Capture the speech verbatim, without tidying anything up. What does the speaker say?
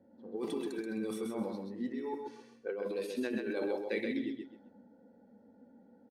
son retour du Cleveland of Honor dans une vidéo euh, lors de la finale de la World Tag League.